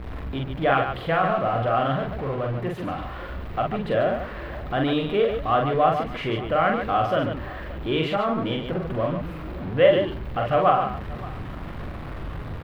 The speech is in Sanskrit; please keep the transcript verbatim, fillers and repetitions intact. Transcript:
इत्याख्याः राजानः कुर्वन्ति स्म। अपि च अनेके आदिवासीक्षेत्राणि आसन् येषां नेतृत्वं वेल् अथवा